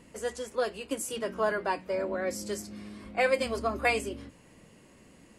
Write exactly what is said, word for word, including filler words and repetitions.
Is that just, look, you can see the clutter back there where it's just, everything was going crazy.